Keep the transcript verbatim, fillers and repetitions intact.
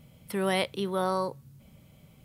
through it, you will